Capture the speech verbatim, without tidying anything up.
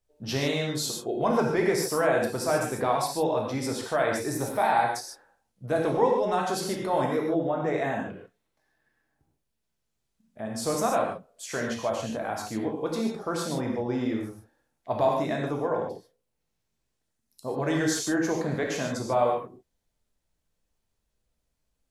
James, one of the biggest threads besides the gospel of Jesus Christ is the fact that the world will not just keep going, it will one day end. And so it's not a strange question to ask you, what, what do you personally believe about the end of the world? What are your spiritual convictions about